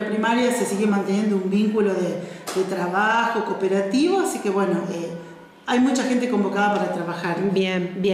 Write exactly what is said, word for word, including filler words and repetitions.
En la primaria se sigue manteniendo un vínculo de, de trabajo cooperativo, así que bueno, eh, hay mucha gente convocada para trabajar. Bien, bien.